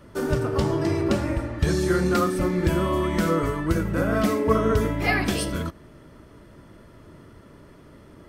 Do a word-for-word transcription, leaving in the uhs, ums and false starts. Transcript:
If you're not familiar with that word, parakeet.